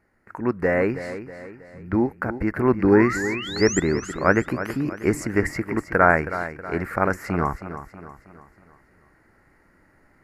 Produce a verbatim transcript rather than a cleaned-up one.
versículo dez do capítulo dois de Hebreus. Olha o que, que esse versículo traz. Ele fala assim, ó.